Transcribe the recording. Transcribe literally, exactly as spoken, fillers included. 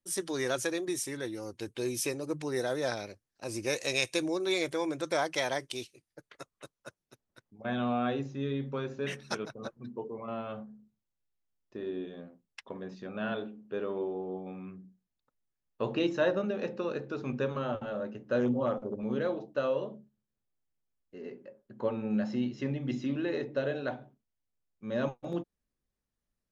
Si pudiera ser invisible, yo te estoy diciendo que pudiera viajar. Así que en este mundo y en este momento te vas a quedar aquí. Bueno, ahí sí puede ser, pero se me hace un poco más este, convencional. Pero, mm, ok, ¿sabes dónde? Esto, esto es un tema que está de moda, pero me hubiera gustado, eh, con así, siendo invisible, estar en las... Me da mucha